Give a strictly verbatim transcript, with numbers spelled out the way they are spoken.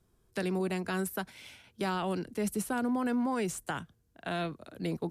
muiden kanssa ja on tietysti saanut monenmoista äh, niin kuin